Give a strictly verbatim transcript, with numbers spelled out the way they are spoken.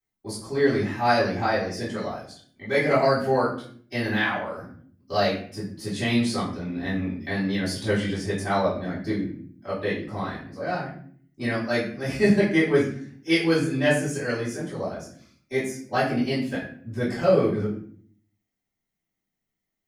was clearly highly, highly centralized. They could have hard forked in an hour, like, to to change something, and and, you know, Satoshi just hits Hal up and be like, "Dude, update your client." He's like, "Alright." You know, like like, it was it was necessarily centralized. It's like an infant. The code, the